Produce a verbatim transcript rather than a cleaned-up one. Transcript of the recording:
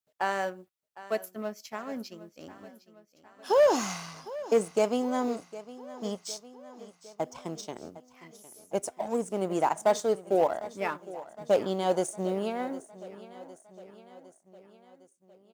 Um, what's the most challenging thing? Is giving them each attention. It's always going to be that, especially four. Yeah. But you know, this new year,